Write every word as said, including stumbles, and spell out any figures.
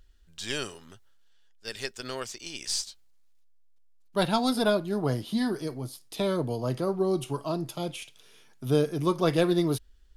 doom that hit the Northeast. Right. How was it out your way? Here, it was terrible. Like, our roads were untouched. The It looked like everything was